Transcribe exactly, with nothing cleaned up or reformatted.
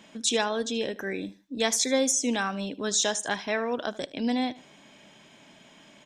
Geology agree. Yesterday's tsunami was just a herald of the imminent